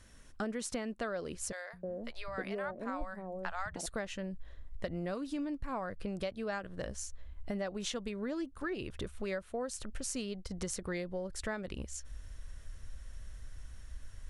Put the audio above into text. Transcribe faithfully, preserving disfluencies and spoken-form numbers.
Understand thoroughly, sir, that you are in our power, at our discretion, that no human power can get you out of this, and that we shall be really grieved if we are forced to proceed to disagreeable extremities.